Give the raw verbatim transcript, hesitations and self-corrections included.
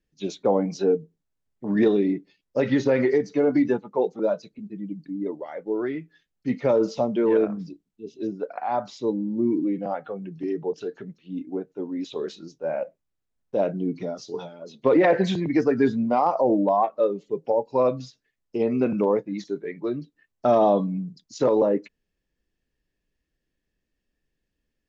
just going to really, like you're saying, it's going to be difficult for that to continue to be a rivalry because Sunderland yeah. just is absolutely not going to be able to compete with the resources that that Newcastle has. But yeah, it's interesting because like there's not a lot of football clubs in the northeast of England. Um, so like